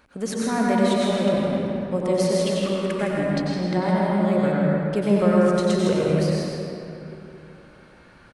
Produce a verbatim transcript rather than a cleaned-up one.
For this crime they destroyed him, while their sister proved pregnant and died in labor, giving birth to two heirs.